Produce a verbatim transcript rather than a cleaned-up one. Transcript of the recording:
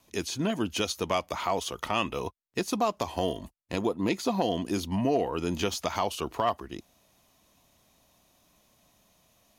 It's never just about the house or condo. It's about the home. And what makes a home is more than just the house or property.